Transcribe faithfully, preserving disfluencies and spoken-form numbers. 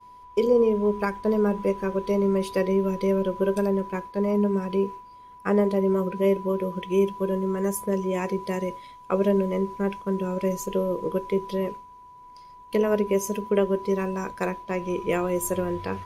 ಇಲ್ಲಿ ನೀವು ಪ್ರಾರ್ಥನೆ ಮಾಡಬೇಕಾಗುತ್ತೆ. ನಿಮ್ಮ ಇಷ್ಟ ದೈವ ದೇವರ ಗುರುಗಳನ್ನು ಪ್ರಾರ್ಥನೆಯನ್ನು ಮಾಡಿ ಆನಂತರ ನಿಮ್ಮ ಹುಡುಗ ಇರ್ಬೋದು ಹುಡುಗಿ ಇರ್ಬೋದು ನಿಮ್ಮ ಮನಸ್ಸಿನಲ್ಲಿ ಯಾರಿದ್ದಾರೆ ಅವರನ್ನು ನೆನಪು ಮಾಡಿಕೊಂಡು ಅವರ ಹೆಸರು ಗೊತ್ತಿದ್ದರೆ, ಕೆಲವರಿಗೆ ಹೆಸರು ಕೂಡ ಗೊತ್ತಿರಲ್ಲ ಕರೆಕ್ಟಾಗಿ ಯಾವ ಹೆಸರು ಅಂತ,